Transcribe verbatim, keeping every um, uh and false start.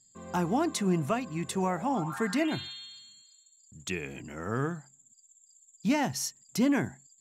I want to invite you to our home for dinner. Dinner? Yes, dinner.